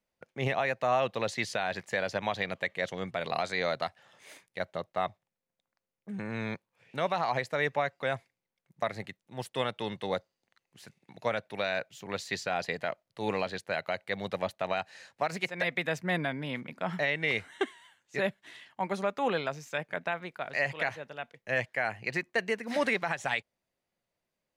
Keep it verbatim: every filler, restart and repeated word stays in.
mihin ajetaan autolla sisään ja sitten siellä se masina tekee sun ympärillä asioita. Ja tota, mm, ne on vähän ahdistavia paikkoja. Varsinkin musta tuonne tuntuu, että se kone tulee sulle sisään siitä tuulilasista ja kaikkea muuta vastaavaa. Ja varsinkin sen t- ei pitäisi mennä niin, Mika. Ei niin. Se, onko sulla tuulilasissa ehkä tämä vika, jos ehkä, tulee sieltä läpi? Ehkä. Ja sitten tietenkin muutenkin vähän säikkiä.